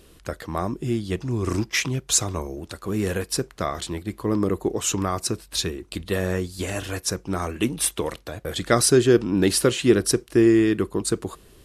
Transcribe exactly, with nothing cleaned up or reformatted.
tak mám i jednu ručně psanou, takový receptář někdy kolem roku osmnáct set tři, kde je recept na Lindstorte. Říká se, že nejstarší recepty dokonce pochází